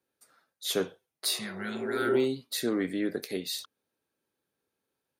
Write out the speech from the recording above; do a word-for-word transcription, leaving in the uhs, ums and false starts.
certiorari to review the case.